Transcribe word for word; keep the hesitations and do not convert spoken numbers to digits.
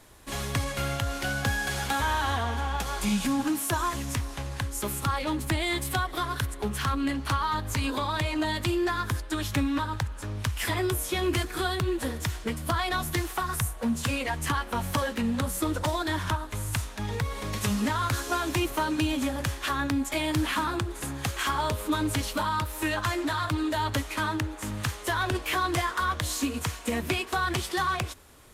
Die Jugend sagt, so frei und wild verbracht und haben in Partyräume die Nacht durchgemacht. Kränzchen gegründet, mit Wein aus dem Fass und jeder Tag war voll Genuss und ohne Hass. Die Nachbarn wie Familie, Hand in Hand, half man sich, war füreinander bekannt. Dann kam der Abschied, der Weg war nicht leicht.